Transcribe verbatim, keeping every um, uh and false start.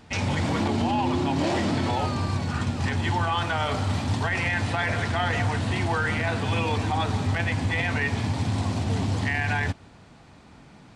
With the wall a couple weeks ago, if you were on the right-hand side of the car, you would see where he has a little cosmetic damage, and I